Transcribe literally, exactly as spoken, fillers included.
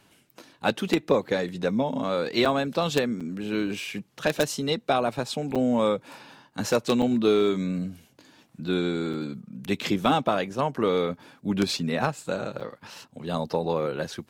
À toute époque, hein, évidemment. Euh, et en même temps, j'aime, je, je suis très fasciné par la façon dont euh, un certain nombre de, de d'écrivains, par exemple, euh, ou de cinéastes, hein, on vient d'entendre La Soupe